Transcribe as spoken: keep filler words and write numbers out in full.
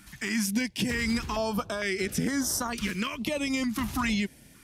is the king of A. It's his site. You're not getting him for free.